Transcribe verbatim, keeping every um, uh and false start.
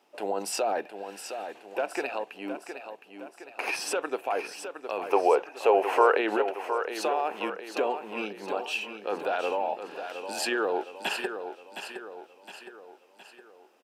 to one side. To one side. To one That's going to help you. That's going to help you sever the fibers sever the of the wood. So for a rip for a saw, you don't need much of that at all. Zero. Zero. Zero. Zero.